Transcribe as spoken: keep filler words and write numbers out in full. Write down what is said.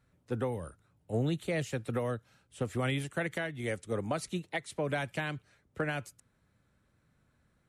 the door. Only cash at the door. So if you want to use a credit card, you have to go to muskie expo dot com, print out